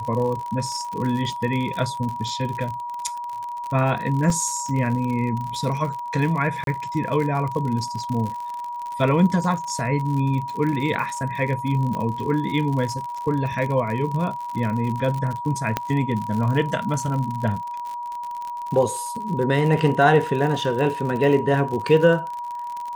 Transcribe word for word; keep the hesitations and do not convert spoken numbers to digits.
عقارات، ناس تقول لي اشتري اسهم في الشركه. فالناس يعني بصراحه اتكلموا معايا في حاجات كتير قوي ليها علاقه بالاستثمار. فلو انت هتعرف تساعدني تقول لي ايه احسن حاجه فيهم، او تقول لي ايه مميزات كل حاجه وعيوبها، يعني بجد هتكون ساعدتني جدا. لو هنبدا مثلا بالذهب. بص، بما انك انت عارف ان انا شغال في مجال الذهب وكده،